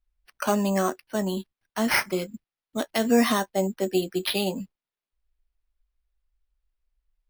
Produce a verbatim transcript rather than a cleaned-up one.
coming out funny, as did Whatever Happened to Baby Jane.